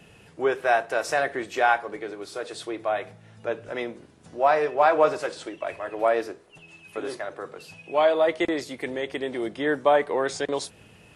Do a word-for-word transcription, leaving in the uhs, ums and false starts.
with that uh, Santa Cruz Jackal because it was such a sweet bike. But I mean, why why was it such a sweet bike, Marco? Why is it for this kind of purpose? Why I like it is you can make it into a geared bike or a single